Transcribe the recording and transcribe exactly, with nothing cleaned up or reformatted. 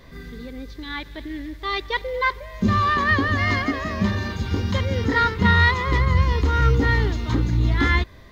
เปลี่ยนง่ายเป็นตายจัดนัดนะฉันรัก